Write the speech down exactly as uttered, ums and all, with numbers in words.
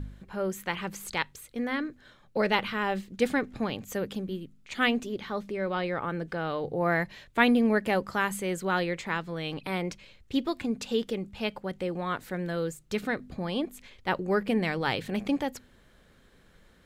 posts that have steps in them or that have different points. So it can be trying to eat healthier while you're on the go or finding workout classes while you're traveling. And people can take and pick what they want from those different points that work in their life. And I think that's